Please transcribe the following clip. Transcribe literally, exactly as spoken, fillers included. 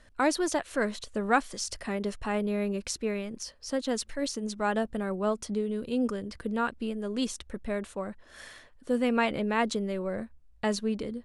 Ours was at first the roughest kind of pioneering experience, such as persons brought up in our well-to-do New England could not be in the least prepared for, though they might imagine they were, as we did.